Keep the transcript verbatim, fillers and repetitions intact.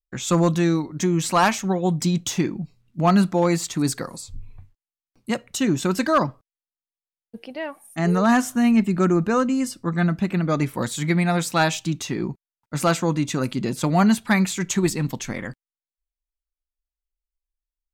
So we'll do do slash roll D two. One is boys, two is girls. Yep, two. So it's a girl. Okie do. And the last thing, if you go to abilities, we're going to pick an ability for us. So give me another slash D two. Or slash roll D two like you did. So one is prankster, two is infiltrator.